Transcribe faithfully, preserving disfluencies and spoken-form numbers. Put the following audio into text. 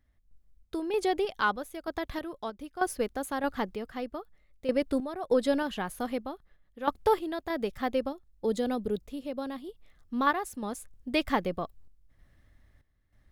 ତୁମେ ଯଦି ଆବଶ୍ୟକତା ଠାରୁ ଅଧିକ ଶ୍ୱେତସାର ଖାଦ୍ୟ ଖାଇବ, ତେବେ ତୁମର ଓଜନ ହ୍ରାସ ହେବ, ରକ୍ତହୀନତା ଦେଖାଦେବ, ଓଜନ ବୃଦ୍ଧି ହେବ ନାହିଁ, ମାରାସ୍ମସ୍ ଦେଖାଦେବ ।